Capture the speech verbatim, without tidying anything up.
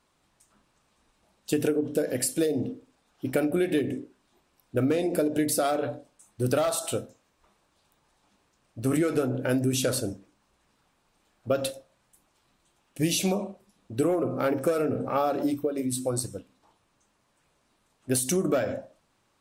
Chitragupta explained, he concluded, the main culprits are Dhritarashtra, Duryodhana and Dushasana. But Bhishma, Drona and Karna are equally responsible. They stood by